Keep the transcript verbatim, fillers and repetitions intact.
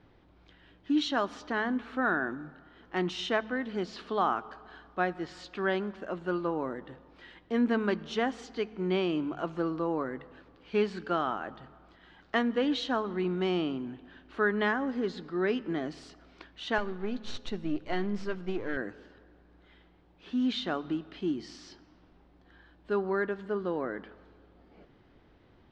He shall stand firm and shepherd his flock by the strength of the Lord, in the majestic name of the Lord, his God. And they shall remain, for now his greatness shall reach to the ends of the earth. He shall be peace. The word of the Lord.